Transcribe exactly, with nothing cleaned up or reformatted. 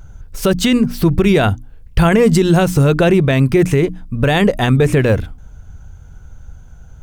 सचिन सुप्रिया, ठाणे जिल्हा सहकारी बँकेचे ब्रँड अँबॅसेडर.